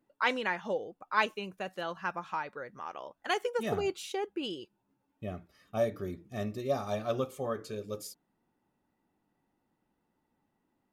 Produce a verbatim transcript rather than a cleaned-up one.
I mean, I hope. I think that they'll have a hybrid model. And I think that's yeah. the way it should be. Yeah, I agree. And yeah, I, I look forward to let's